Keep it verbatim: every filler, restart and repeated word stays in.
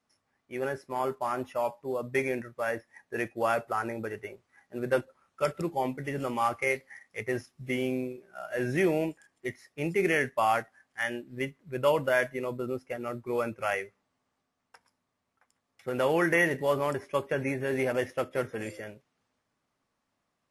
Even a small pawn shop to a big enterprise, they require planning, budgeting. And with the cut-through competition in the market, it is being uh, assumed its integrated part, and with, without that, you know, business cannot grow and thrive. So in the old days, it was not structured. These days, we have a structured solution.